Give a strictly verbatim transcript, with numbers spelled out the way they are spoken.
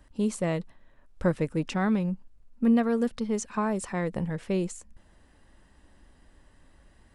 He said, "Perfectly charming," but never lifted his eyes higher than her face.